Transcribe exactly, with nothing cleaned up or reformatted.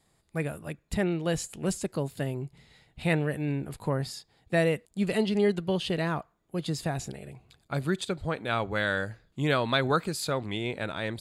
like a like ten list listicle thing, handwritten, of course, that it you've engineered the bullshit out, which is fascinating. I've reached a point now where, you know, my work is so me and I am